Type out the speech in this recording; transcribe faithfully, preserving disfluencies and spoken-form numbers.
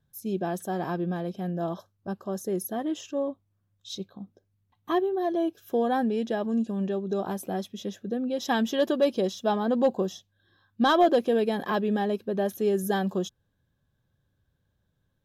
سی بر سر ابیملک انداخت و کاسه سرش رو شکند. ابیملک فوراً به یه جوونی که اونجا بود و اسلحه‌اش پیشش بوده میگه شمشیرتو بکش و منو بکش. مبادا که بگن ابیملک به دسته زن کشت.